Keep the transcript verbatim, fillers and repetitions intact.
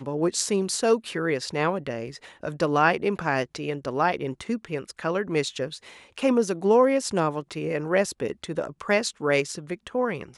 which seems so curious nowadays, of delight in piety and delight in twopence-coloured mischiefs, came as a glorious novelty and respite to the oppressed race of Victorians.